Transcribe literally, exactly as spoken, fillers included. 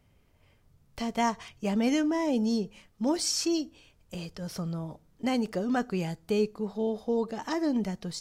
ただ辞める前にもし、えーと、その何かうまくやっていく方法があるんだとし